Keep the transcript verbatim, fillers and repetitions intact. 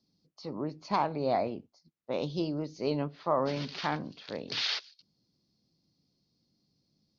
to retaliate, but he was in a foreign country.